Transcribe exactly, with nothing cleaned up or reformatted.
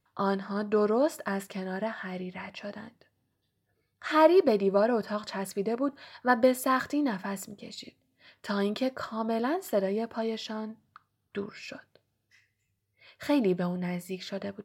آنها درست از کنار هری رد شدند. هری به دیوار اتاق چسبیده بود و به سختی نفس می‌کشید تا اینکه کاملاً صدای پایشان دور شد. خیلی به اون نزدیک شده بود